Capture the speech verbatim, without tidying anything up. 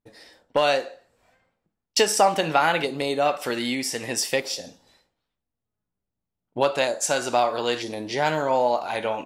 but just something Vonnegut made up for the use in his fiction. What that says about religion in general, I don't